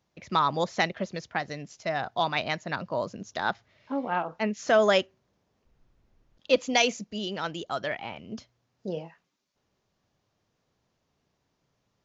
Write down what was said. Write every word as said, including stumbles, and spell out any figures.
mom will send Christmas presents to all my aunts and uncles and stuff. Oh, wow. And so, like, it's nice being on the other end. Yeah.